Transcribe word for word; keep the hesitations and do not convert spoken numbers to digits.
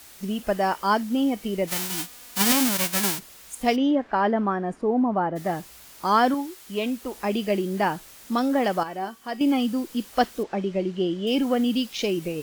ದ್ವೀಪದ ಆಗ್ನೇಯ ತೀರದಲ್ಲಿ ಅಲೆನೊರೆಗಳು ಸ್ಥಳೀಯ ಕಾಲಮಾನ ಸೋಮವಾರದ ಆರು ಎಂಟು ಅಡಿಗಳಿಂದ ಮಂಗಳವಾರ ಹದಿನೈದು ಇಪ್ಪತ್ತು ಅಡಿಗಳಿಗೆ ಏರುವ ನಿರೀಕ್ಷೆಯಿದೆ.